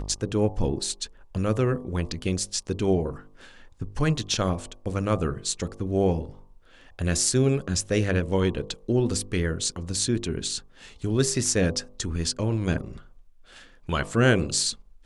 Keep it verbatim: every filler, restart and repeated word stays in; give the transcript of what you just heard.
the doorpost, another went against the door. The pointed shaft of another struck the wall. And as soon as they had avoided all the spears of the suitors, Ulysses said to his own men, "My friends,